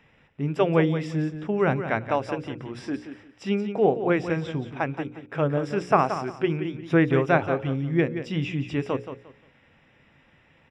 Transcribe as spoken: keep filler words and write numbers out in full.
林仲威医师突然感到身体不适，经过卫生署判定可能是 SARS 病例，所以留在和平医院继续接受